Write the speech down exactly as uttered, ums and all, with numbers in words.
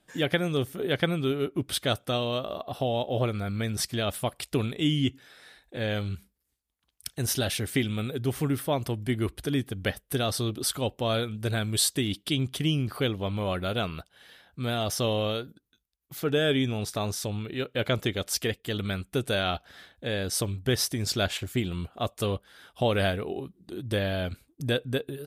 jag kan ändå, jag kan ändå uppskatta och ha, och ha den här mänskliga faktorn i eh, en slasherfilmen. Då får du fan ta och bygga upp det lite bättre, alltså skapa den här mystiken kring själva mördaren. Men alltså, för det är ju någonstans som jag, jag kan tycka att skräckelementet är eh, som bäst i en slasherfilm, att då ha det här och det, det, det